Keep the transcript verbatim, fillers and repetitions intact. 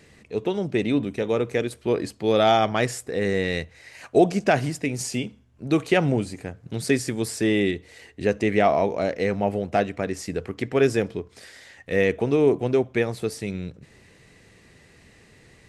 Eu tô num período que agora eu quero explo- explorar mais é, o guitarrista em si do que a música. Não sei se você já teve a- a- é, uma vontade parecida. Porque, por exemplo, é, quando, quando eu penso assim.